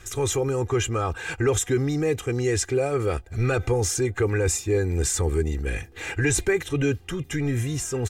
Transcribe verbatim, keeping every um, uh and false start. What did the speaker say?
transformé en cauchemar, lorsque mi-maître, mi-esclave, ma pensée comme la sienne s'envenimait. Le spectre de toute une vie sans